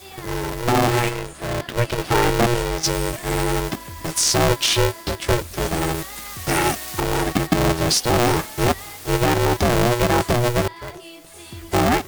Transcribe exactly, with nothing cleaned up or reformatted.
for twenty-five minutes. It's so cheap to drink for them that a lot of people just, oh yeah, yep, you gotta go through, we'll get out there, we'll get out there. Alright,